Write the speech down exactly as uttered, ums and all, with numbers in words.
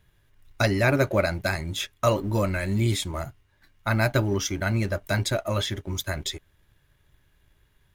Al llarg de quaranta anys, el gonellisme ha anat evolucionant i adaptant-se a les circumstàncies.